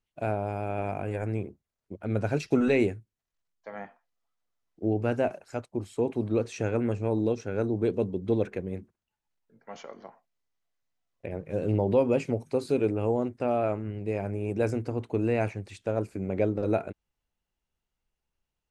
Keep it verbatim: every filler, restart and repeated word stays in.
آه يعني ما دخلش كلية، تمام. وبدأ خد كورسات ودلوقتي شغال ما شاء الله، شغال وبيقبض بالدولار كمان. ما شاء الله. يعني الموضوع مبقاش مقتصر اللي هو انت يعني لازم تاخد كلية عشان تشتغل في المجال ده، لا.